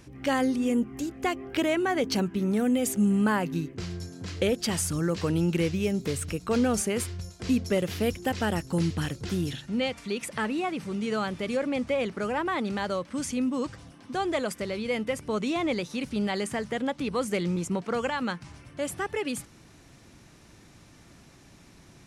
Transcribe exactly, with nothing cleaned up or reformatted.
calientita crema de champiñones Maggi, hecha solo con ingredientes que conoces y perfecta para compartir. Netflix había difundido anteriormente el programa animado Puss in Book, donde los televidentes podían elegir finales alternativos del mismo programa. Está previsto